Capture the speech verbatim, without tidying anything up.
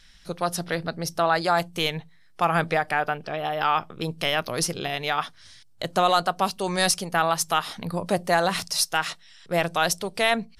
WhatsApp-ryhmät, mistä ollaan jaettiin parhaimpia käytäntöjä ja vinkkejä toisilleen. Ja, että tavallaan tapahtuu myöskin tällaista niin kuin opettajalähtöistä vertaistukea.